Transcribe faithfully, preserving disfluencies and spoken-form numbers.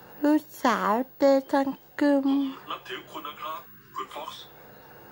ลูกสาวเตทันกึมนับถือคุณนะครับคุณฟ็อกซ์